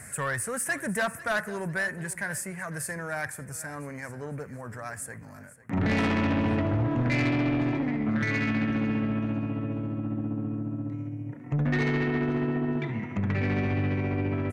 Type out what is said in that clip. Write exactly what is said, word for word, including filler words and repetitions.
Tori, so let's take the depth back a little bit and just kind of see how this interacts with the sound when you have a little bit more dry signal in it.